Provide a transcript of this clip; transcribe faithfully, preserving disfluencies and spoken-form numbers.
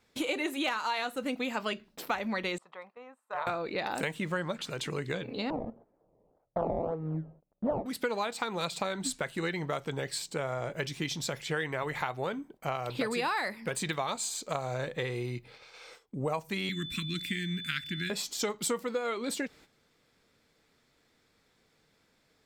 It is, yeah. I also think we have like five more days to drink these. So, oh, yeah. Thank you very much. That's really good. Yeah. Um, we spent a lot of time last time speculating about the next uh, education secretary. Now we have one. Uh, Here Betsy, we are. Betsy DeVos, uh, a wealthy Republican activist. So, so for the listeners...